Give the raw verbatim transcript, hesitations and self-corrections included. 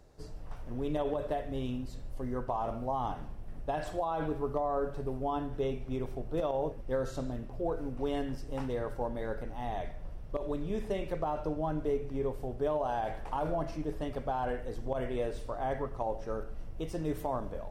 And we know what that means for your bottom line. That's why with regard to the One Big Beautiful Bill, there are some important wins in there for American ag. But when you think about the One Big Beautiful Bill Act, I want you to think about it as what it is for agriculture. It's a new farm bill.